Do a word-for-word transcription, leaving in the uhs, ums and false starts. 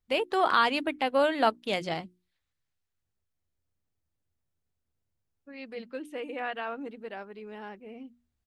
दे तो आर्यभट्ट को लॉक किया जाए। तो ये बिल्कुल सही है और आप मेरी बराबरी में आ गए।